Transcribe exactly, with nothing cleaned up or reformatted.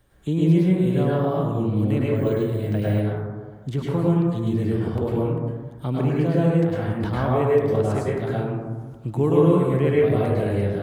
ᱤᱧᱨᱮᱱ ᱮᱨᱟᱣᱟᱜ ᱢᱚᱱᱮ ᱵᱟᱹᱲᱤᱡ ᱮᱱ ᱛᱟᱭᱟ ᱡᱚᱠᱷᱚᱱ ᱤᱧᱨᱮᱱ ᱦᱚᱯᱚᱱ ᱟᱢᱮᱨᱤᱠᱟ ᱨᱮ ᱛᱟᱦᱮᱱ ᱴᱷᱟᱶ ᱮ ᱛᱚᱞᱟᱥᱮᱫ ᱠᱟᱱ ᱜᱚᱲᱚ ᱮᱢᱨᱮ ᱵᱟᱭ ᱫᱟᱲᱮᱭᱟᱫᱟ ᱾